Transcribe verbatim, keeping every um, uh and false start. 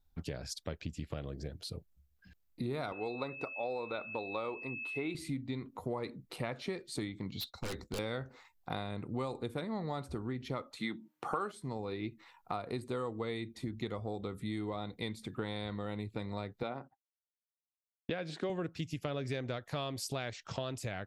podcast by P T Final Exam. So yeah, we'll link to all of that below in case you didn't quite catch it. So you can just click there. And Will, if anyone wants to reach out to you personally, uh, is there a way to get a hold of you on Instagram or anything like that? Yeah, just go over to ptfinalexam.com slash contact.